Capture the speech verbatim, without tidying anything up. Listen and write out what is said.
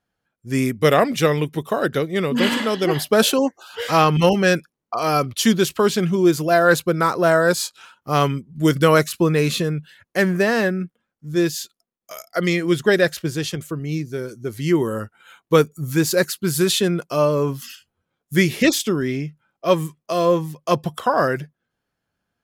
the "but I'm Jean-Luc Picard, don't you know? Don't you know that I'm special?" uh, moment um, to this person who is Laris but not Laris, um, with no explanation, and then this. Uh, I mean, it was great exposition for me, the the viewer, but this exposition of the history of of a Picard